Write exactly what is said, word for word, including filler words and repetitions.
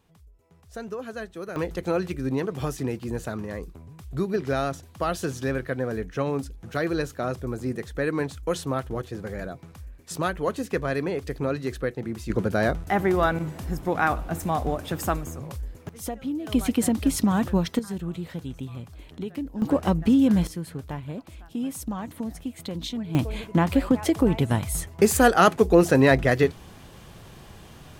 सन दो हज़ार चौदह में टेक्नोलॉजी की दुनिया में बहुत सी नई चीजें सामने आईं। गूगल ग्लास, पार्सल्स डिलीवर करने वाले ड्रोन्स, ड्राइवरलेस कार्स पे मजीद एक्सपेरिमेंट्स और स्मार्ट वॉचेस वगैरह। स्मार्ट वॉचेस के बारे में एक टेक्नोलॉजी एक्सपर्ट ने बीबीसी को बताया, Everyone has brought out a smart watch of some sort. सभी ने किसी किस्म की स्मार्ट वॉच तो ज़रूरी ख़रीदी है, लेकिन उनको अब भी ये महसूस होता है कि ये स्मार्टफोन्स की एक्सटेंशन है, ना कि खुद से कोई डिवाइस। इस साल आपको कौन सा नया गैजेट